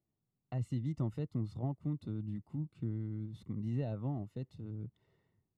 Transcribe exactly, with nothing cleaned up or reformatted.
assez vite, en fait, on se rend compte, heu, du coup, que ce qu'on disait avant, en fait, heu,